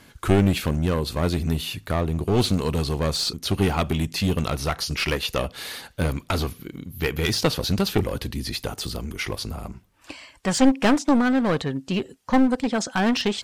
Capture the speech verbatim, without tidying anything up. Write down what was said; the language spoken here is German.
König von mir aus, weiß ich nicht, Karl den Großen oder sowas, zu rehabilitieren als Sachsenschlächter. Ähm, also wer, wer ist das? Was sind das für Leute, die sich da zusammengeschlossen haben? Das sind ganz normale Leute, die kommen wirklich aus allen Schichten.